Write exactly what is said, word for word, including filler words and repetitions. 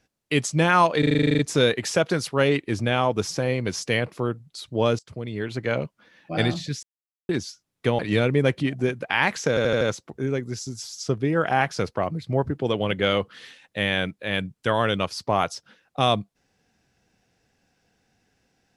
it's now its uh, acceptance rate is now the same as Stanford's was twenty years ago. Wow. And it's just it's going, you know what I mean? Like you, the, the access, like this is severe access problem. There's more people that want to go, and and there aren't enough spots. Um,